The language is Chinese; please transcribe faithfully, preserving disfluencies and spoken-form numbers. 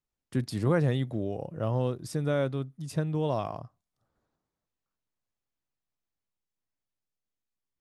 就几十块钱一股，然后现在都一千多了啊。